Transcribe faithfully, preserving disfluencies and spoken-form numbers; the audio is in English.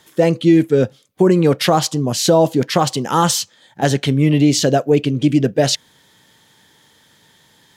Thank you for putting your trust in myself, your trust in us as a community so that we can give you the best